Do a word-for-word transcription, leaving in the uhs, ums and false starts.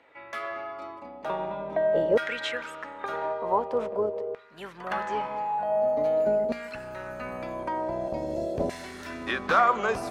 Ее прическа вот уж год не в моде. И давность